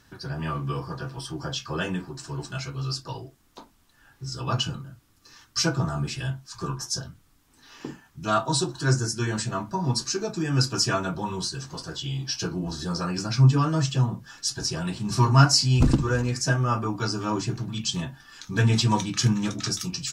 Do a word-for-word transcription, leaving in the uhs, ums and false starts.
które miałyby ochotę posłuchać kolejnych utworów naszego zespołu. Zobaczymy. Przekonamy się wkrótce. Dla osób, które zdecydują się nam pomóc, przygotujemy specjalne bonusy w postaci szczegółów związanych z naszą działalnością, specjalnych informacji, które nie chcemy, aby ukazywały się publicznie. Będziecie mogli czynnie uczestniczyć w